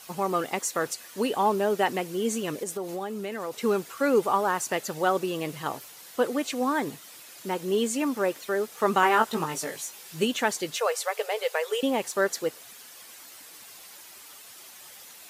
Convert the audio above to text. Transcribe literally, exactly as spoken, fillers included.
hormone experts, we all know that magnesium is the one mineral to improve all aspects of well-being and health. But which one? Magnesium Breakthrough from Bioptimizers, the trusted choice recommended by leading experts with